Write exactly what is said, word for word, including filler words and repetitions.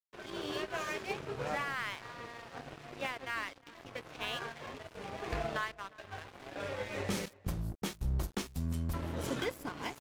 That, yeah, that. See the tank? Live on the left. So this side.